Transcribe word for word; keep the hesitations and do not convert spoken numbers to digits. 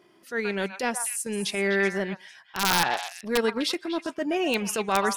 for, you know, desks and chairs. And uh, we were like, we should come up with a name. So while we're